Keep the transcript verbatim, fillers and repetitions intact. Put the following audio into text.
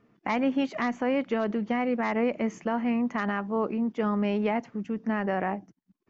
ولی هیچ عصای جادوگری برای اصلاح این تنوع، این جامعیت وجود ندارد.